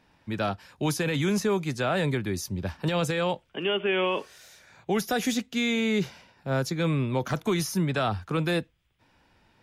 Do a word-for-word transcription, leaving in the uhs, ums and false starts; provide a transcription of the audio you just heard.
오센의 윤세호 기자 연결되어 있습니다. 안녕하세요. 안녕하세요. 올스타 휴식기 아, 지금 뭐 갖고 있습니다. 그런데